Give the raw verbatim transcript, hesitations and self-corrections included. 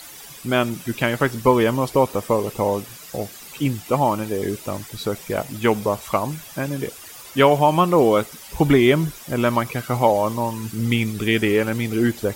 Men du kan ju faktiskt börja med att starta företag och inte ha en idé utan försöka jobba fram en idé. Ja, har man då ett problem eller man kanske har någon mindre idé eller mindre utveckling